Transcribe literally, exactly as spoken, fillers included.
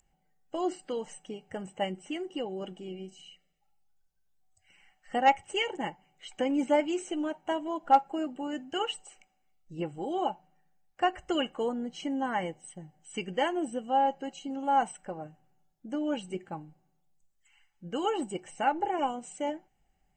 Паустовский Константин Георгиевич. Характерно, что независимо от того, какой будет дождь, его, как только он начинается, всегда называют очень ласково – дождиком. Дождик собрался.